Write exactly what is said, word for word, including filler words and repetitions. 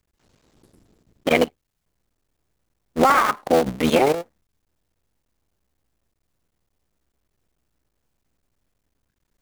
يعني يعقوبيان